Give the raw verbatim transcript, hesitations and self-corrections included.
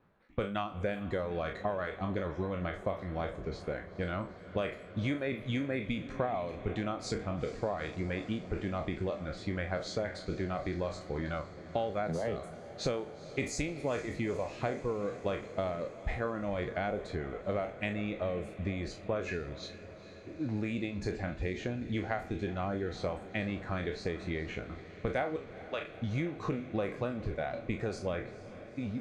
but not then go like, all right, I'm gonna ruin my fucking life with this thing, you know? Like, you may you may be proud, but do not succumb to pride. You may eat, but do not be gluttonous. You may have sex, but do not be lustful, you know? All that right. stuff. So it seems like if you have a hyper, like, uh, paranoid attitude about any of these pleasures leading to temptation, you have to deny yourself any kind of satiation. But that would, like, you couldn't lay claim to that because, like, you,